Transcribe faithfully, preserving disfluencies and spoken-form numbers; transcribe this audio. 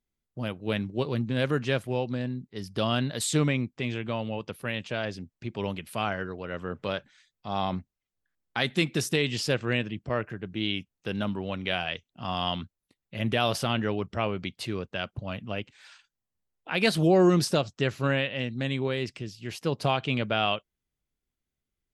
when when whenever Jeff Wiltman is done, assuming things are going well with the franchise and people don't get fired or whatever. But um, I think the stage is set for Anthony Parker to be the number one guy. Um, and D'Alessandro would probably be two at that point. Like, I guess War Room stuff's different in many ways because you're still talking about